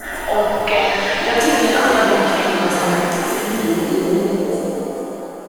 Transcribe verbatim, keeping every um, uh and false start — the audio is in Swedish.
Och jag tycker alla de kvinnor som